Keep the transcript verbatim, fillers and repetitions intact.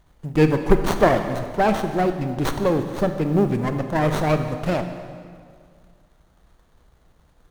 He gave a quick start as a flash of lightning disclosed something moving on the far side of the camp.